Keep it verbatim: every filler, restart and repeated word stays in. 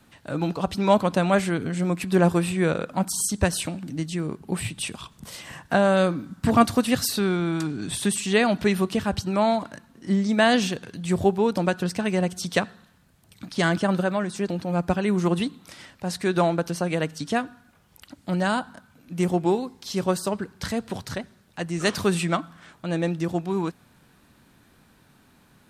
Euh, bon, rapidement, quant à moi, je, je m'occupe de la revue euh, Anticipation, dédiée au, au futur. Euh, pour introduire ce, ce sujet, on peut évoquer rapidement l'image du robot dans Battlestar Galactica, qui incarne vraiment le sujet dont on va parler aujourd'hui, parce que dans Battlestar Galactica, on a des robots qui ressemblent trait pour trait à des êtres humains. On a même des robots